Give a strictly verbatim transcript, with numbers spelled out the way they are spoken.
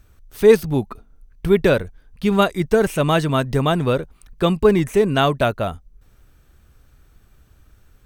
Facebook, Twitter किंवा इतर समाजमाध्यमांवर कंपनीचे नाव टाका.